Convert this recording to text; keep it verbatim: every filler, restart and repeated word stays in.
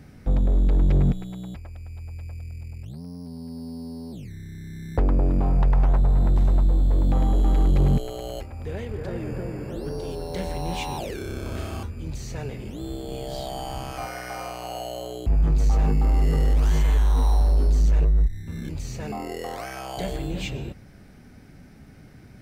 Definition